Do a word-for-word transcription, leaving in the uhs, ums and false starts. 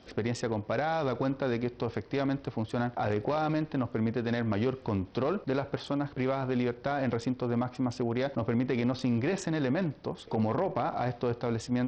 experiencia comparada da cuenta de que esto efectivamente funciona adecuadamente, nos permite tener mayor control de las personas privadas de libertad en recintos de máxima seguridad, nos permite que no se ingresen elementos como ropa a estos establecimientos